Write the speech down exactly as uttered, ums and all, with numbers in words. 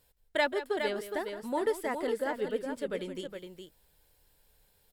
ప్రభుత్వ వ్యవస్థ మూడు శాఖలుగా విభజించబడింది.